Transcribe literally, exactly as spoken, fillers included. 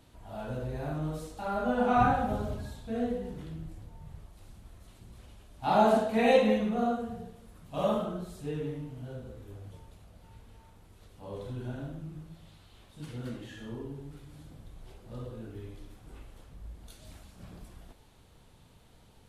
Alejanos, alejanos, baby. As a candy run on the sailing river, all two hands to the shore of the lake.